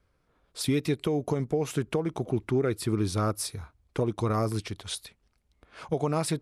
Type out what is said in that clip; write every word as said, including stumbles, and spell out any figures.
Svijet je to u kojem postoji toliko kultura i civilizacija, toliko različitosti. Oko nas je